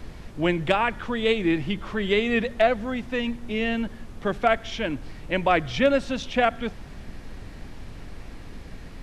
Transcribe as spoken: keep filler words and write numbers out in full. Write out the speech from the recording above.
When God created, He created everything in perfection. And by Genesis chapter